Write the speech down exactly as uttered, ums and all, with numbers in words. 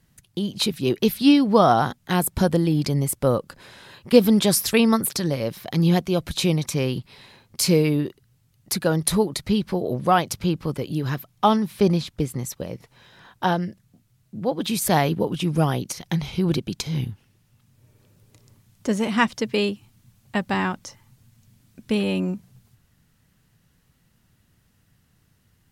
each of you, if you were, as per the lead in this book, given just three months to live and you had the opportunity to to go and talk to people or write to people that you have unfinished business with, um, what would you say, what would you write, and who would it be to? Does it have to be about being